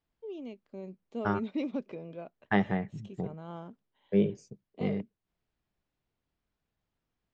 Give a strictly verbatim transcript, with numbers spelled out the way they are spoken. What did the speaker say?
ミネくんとみあ、のりまくんがはいはいはい好きはい。かな。いいですえ、ね。